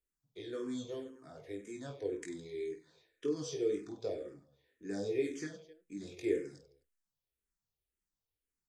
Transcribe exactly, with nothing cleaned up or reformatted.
Él no vino a Argentina porque todos se lo disputaban, la derecha y la izquierda.